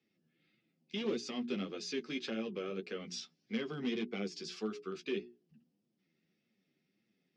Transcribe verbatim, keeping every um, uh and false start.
He was something of a sickly child by all accounts, never made it past his first birthday.